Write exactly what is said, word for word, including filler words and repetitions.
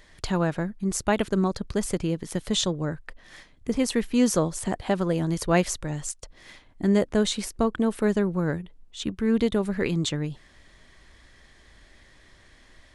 However, in spite of the multiplicity of his official work, that his refusal sat heavily on his wife's breast, and that though she spoke no further word, she brooded over her injury.